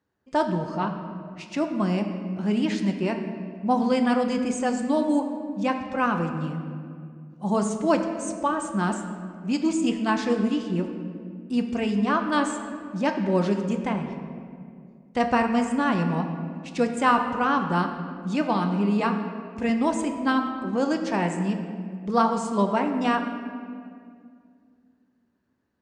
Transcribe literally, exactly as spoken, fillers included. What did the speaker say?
та Духа, щоб ми, грішники, могли народитися знову, як праведні. Господь спас нас від усіх наших гріхів і прийняв нас як Божих дітей. Тепер ми знаємо, що ця правда Євангелія приносить нам величезні благословення